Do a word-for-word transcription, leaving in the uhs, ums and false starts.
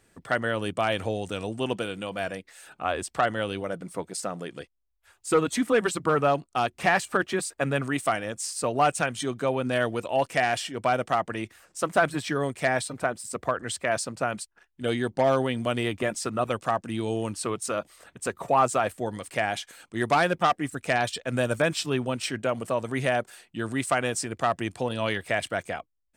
primarily buy and hold, and a little bit of nomading uh, is primarily what I've been focused on lately. So the two flavors of BRRRR, though, uh, cash purchase and then refinance. So a lot of times you'll go in there with all cash, you'll buy the property. Sometimes it's your own cash, sometimes it's a partner's cash, sometimes you know you're borrowing money against another property you own. So it's a it's a quasi form of cash, but you're buying the property for cash, and then eventually once you're done with all the rehab, you're refinancing the property and pulling all your cash back out.